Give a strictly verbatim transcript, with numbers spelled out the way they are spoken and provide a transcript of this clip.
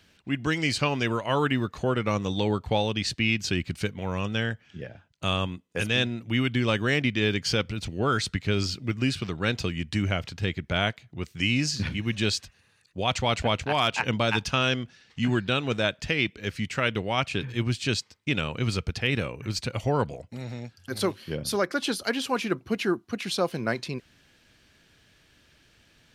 we'd bring these home. They were already recorded on the lower quality speed, so you could fit more on there. Yeah. Um, and then we would do like Randy did, except it's worse because at least with a rental, you do have to take it back. With these, you would just watch, watch, watch, watch. And by the time you were done with that tape, if you tried to watch it, it was just, you know, it was a potato. It was t- horrible. Mm-hmm. And so, yeah. so like, let's just, I just want you to put your, put yourself in nineteen